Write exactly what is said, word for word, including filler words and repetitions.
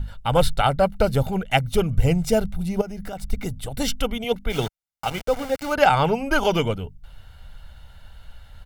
আমার স্টার্টআপটা যখন একজন ভেঞ্চার পুঁজিবাদীর কাছ থেকে যথেষ্ট বিনিয়োগ পেল, আমি তখন একেবারে আনন্দে গদগদ।